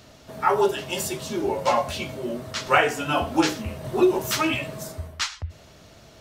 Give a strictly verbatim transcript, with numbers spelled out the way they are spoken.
I wasn't insecure about people rising up with me. We were friends.